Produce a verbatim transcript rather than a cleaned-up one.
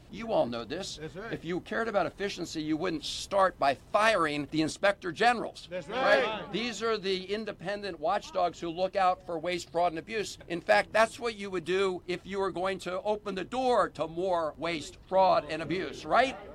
You all know this. That's right. If you cared about efficiency, you wouldn't start by firing the inspector generals. That's right. right. These are the independent watchdogs who look out for waste, fraud, and abuse. In fact, that's what you would do if you were going to open the door to more waste, fraud, and abuse, right?